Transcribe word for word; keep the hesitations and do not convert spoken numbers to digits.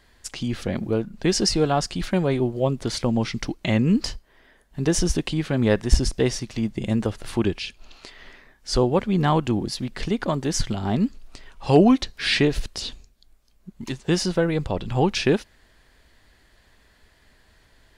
keyframe. Well, this is your last keyframe where you want the slow motion to end, and this is the keyframe. Yeah, this is basically the end of the footage. So what we now do is we click on this line, hold shift. This is very important. Hold shift.